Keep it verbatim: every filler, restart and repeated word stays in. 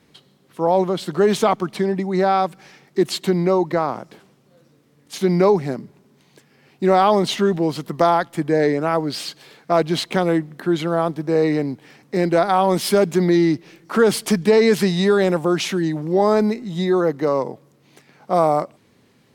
For all of us, the greatest opportunity we have, it's to know God. It's to know him. You know, Alan Struble is at the back today, and I was uh, just kind of cruising around today, and, and uh, Alan said to me, Chris, today is a year anniversary, one year ago. Uh,